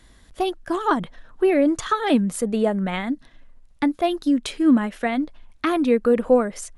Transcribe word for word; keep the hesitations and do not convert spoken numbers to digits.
"Thank God, we are in time," said the young man. "And thank you too, my friend, and your good horse.